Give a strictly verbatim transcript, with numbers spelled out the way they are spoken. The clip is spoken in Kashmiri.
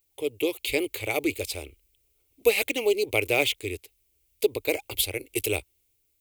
کھۄتہٕ دۄہ کھٮ۪ن خرابٕے گژھان۔ بہٕ ہیٚکہٕ نہٕ وۄنۍ یہِ برداشت کٔرتھ تہٕ بہٕ کرٕ افسرن اطلاع۔